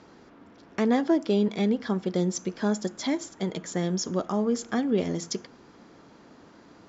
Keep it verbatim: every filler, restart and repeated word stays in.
I never gained any confidence because the tests and exams were always unrealistic.